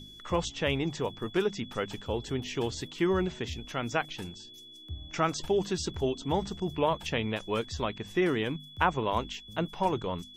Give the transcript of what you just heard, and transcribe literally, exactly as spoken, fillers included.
cross-chain interoperability protocol to ensure secure and efficient transactions. Transporter supports multiple blockchain networks like Ethereum, Avalanche, and Polygon,